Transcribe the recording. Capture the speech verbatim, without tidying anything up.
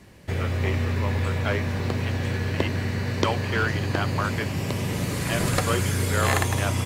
Okay, for kilometer type, continue to see. No carry in that market. And we're right, we are looking at